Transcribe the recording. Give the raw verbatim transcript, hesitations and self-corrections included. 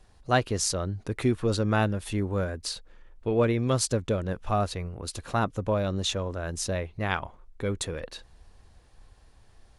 Like his son, the Coop was a man of few words, but what he must have done at parting was to clap the boy on the shoulder and say, "Now, go to it."